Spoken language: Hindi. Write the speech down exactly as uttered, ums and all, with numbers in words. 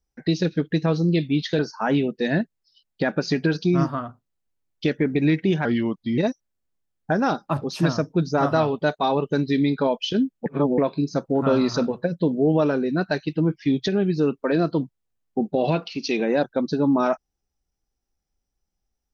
थर्टी से फिफ्टी थाउजेंड के बीच का हाई होते हैं, कैपेसिटर की हाँ हाँ। कैपेबिलिटी हाई होती है है ना। उसमें अच्छा। सब कुछ हाँ ज्यादा हाँ होता है, पावर कंज्यूमिंग का ऑप्शन, क्लॉकिंग सपोर्ट हाँ और ये हाँ सब हाँ। होता है, तो वो वाला लेना ताकि तुम्हें फ्यूचर में भी जरूरत पड़े ना तो वो बहुत खींचेगा यार, कम से कम